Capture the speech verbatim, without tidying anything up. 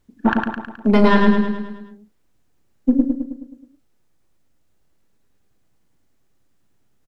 dengan